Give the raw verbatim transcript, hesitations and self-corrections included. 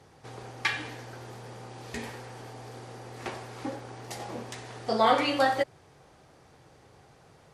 The longer you let this